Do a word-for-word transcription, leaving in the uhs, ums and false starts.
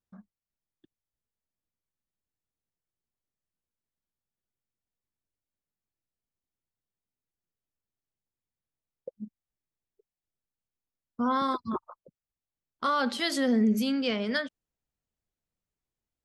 哦哦，确实很经典。那